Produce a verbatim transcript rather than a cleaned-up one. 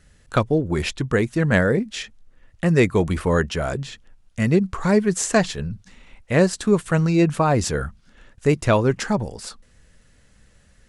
Couple wish to break their marriage, and they go before a judge, and in private session, as to a friendly adviser, they tell their troubles.